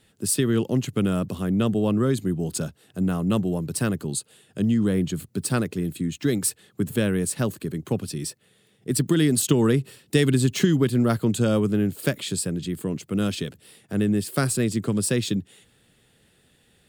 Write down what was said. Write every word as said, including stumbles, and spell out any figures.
the serial entrepreneur behind Number One Rosemary Water and now Number One Botanicals, a new range of botanically infused drinks with various health-giving properties. It's a brilliant story. David is a true wit and raconteur with an infectious energy for entrepreneurship, and in this fascinating conversation,